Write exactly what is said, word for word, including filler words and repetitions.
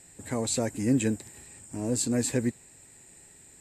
Kawasaki engine. Uh, this is a nice heavy